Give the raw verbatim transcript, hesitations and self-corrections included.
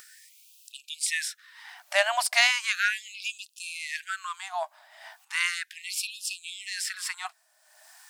Entonces, tenemos que llegar a un límite, hermano, amigo, de ponerse los señores, el Señor